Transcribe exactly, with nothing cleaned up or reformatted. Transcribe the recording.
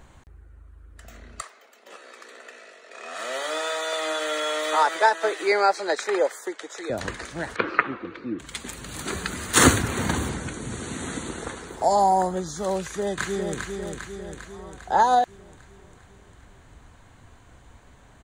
Oh, if you gotta put earmuffs on the tree, you'll freak the tree out. Crap, it's freaking cute. Oh, it's so sick, dude. Ah.